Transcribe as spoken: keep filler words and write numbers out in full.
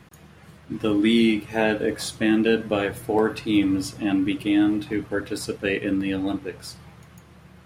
The league had expanded by four teams and began to participate in the Olympics.